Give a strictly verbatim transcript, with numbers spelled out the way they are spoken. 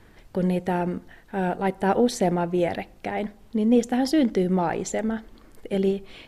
kun niitä laittaa useamman vierekkäin, niin niistähän syntyy maisema. Eli